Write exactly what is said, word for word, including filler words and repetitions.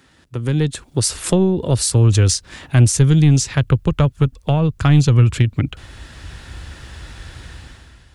The village was full of soldiers, and civilians had to put up with all kinds of ill treatment.